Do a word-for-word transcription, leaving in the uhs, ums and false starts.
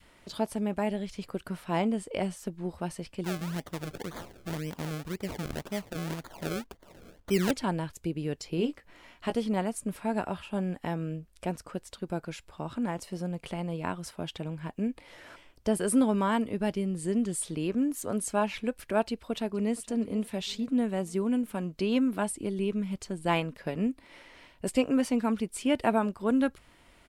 Trotzdem mir beide richtig gut gefallen. Das erste Buch, was ich gelesen hatte, das ist von einem britischen Autor von Mark. Die Mitternachtsbibliothek. Hatte ich in der letzten Folge auch schon ähm, ganz kurz drüber gesprochen, als wir so eine kleine Jahresvorstellung hatten. Das ist ein Roman über den Sinn des Lebens, und zwar schlüpft dort die Protagonistin in verschiedene Versionen von dem, was ihr Leben hätte sein können. Das klingt ein bisschen kompliziert, aber im Grunde